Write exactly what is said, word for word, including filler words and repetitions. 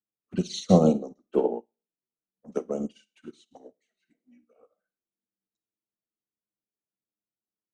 put a sign on the door and they went to a small cafe nearby.